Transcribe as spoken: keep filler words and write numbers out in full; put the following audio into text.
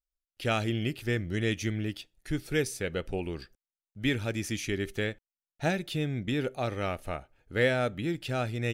Kâhinlik ve müneccimlik küfre sebep olur. Bir hadis-i şerifte, her kim bir arrafa veya bir kâhine